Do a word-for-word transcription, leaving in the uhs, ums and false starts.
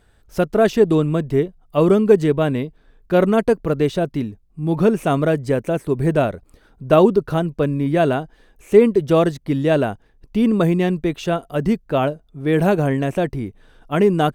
सतराशे दोन मध्ये औरंगजेबाने कर्नाटक प्रदेशातील मुघल साम्राज्याचा सुभेदार दाऊद खान पन्नी याला सेंट जॉर्ज किल्ल्याला तीन महिन्यांपेक्षा अधिक काळ वेढा घालण्यासाठी आणि नाग